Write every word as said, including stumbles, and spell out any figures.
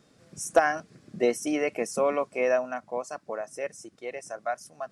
Stan decide que solo queda una cosa por hacer si quiere salvar su matrimonio.